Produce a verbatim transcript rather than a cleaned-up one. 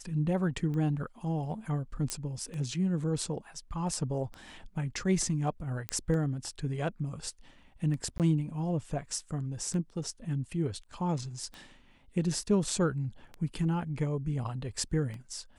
endeavor to render all our principles as universal as possible by tracing up our experiments to the utmost and explaining all effects from the simplest and fewest causes, it is still certain we cannot go beyond experience.